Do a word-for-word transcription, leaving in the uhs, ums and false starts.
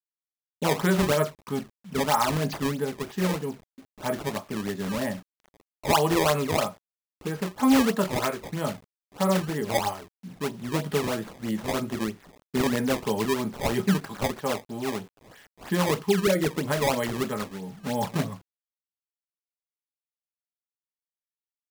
어, 그래서 내가 그 내가 아는 지인들 거 치료를 좀 가르쳐 맡기고 예전에 와 어려워하는 거야. 그래서 평일부터 더 가르치면 사람들이 와 이거 이거부터 가르치고 이 사람들이 이거 맨날 그 어려운 어려운부터 가르쳐갖고 수영을 포기하게끔 하냐 막 이러더라고. 어.